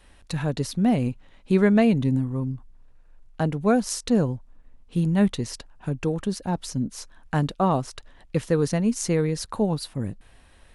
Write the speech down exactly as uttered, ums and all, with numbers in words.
To her dismay, he remained in the room, and worse still, he noticed her daughter's absence and asked if there was any serious cause for it.